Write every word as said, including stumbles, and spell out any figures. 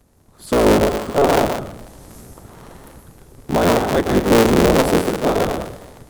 So, uh, my, my conclusion was is uh,